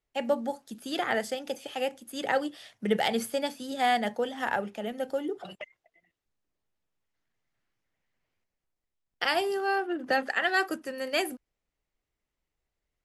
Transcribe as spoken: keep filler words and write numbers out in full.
بحب اطبخ كتير علشان كانت في حاجات كتير قوي بنبقى نفسنا فيها ناكلها او الكلام ده كله. ايوه بالظبط، انا بقى كنت من الناس